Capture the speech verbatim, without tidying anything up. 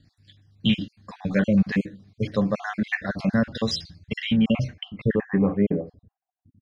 y, como Caronte, es comparable a Thanatos, Erimia y Jebe de los griegos.